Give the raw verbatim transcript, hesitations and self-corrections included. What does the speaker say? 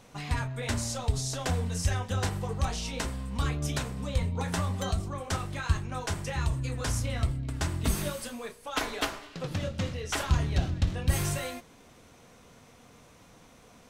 Happened so soon, the sound of a rushing mighty wind, right from the throne of God, no doubt it was him. He filled him with fire, fulfilled the desire. The next thing